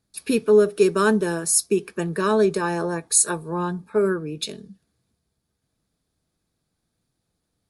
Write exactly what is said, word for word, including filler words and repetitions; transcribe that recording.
People of Gaibandha speak Bengali dialects of Rangpur region.